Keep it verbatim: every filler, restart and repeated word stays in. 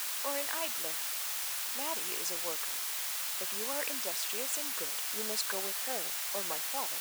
or an idler. Maddie is a worker. If you are industrious and good, you must go with her or my father.